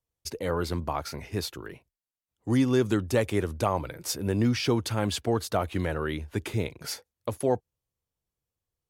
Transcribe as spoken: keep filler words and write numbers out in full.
eras in boxing history. Relive their decade of dominance in the new Showtime sports documentary, The Kings, a four